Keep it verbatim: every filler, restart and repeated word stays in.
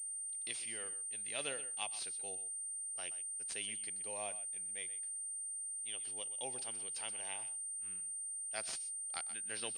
if you're in the other opposite goal, like let's say you can go out and make, you know, because what overtime is what time and a half. Mm. That's I, there's no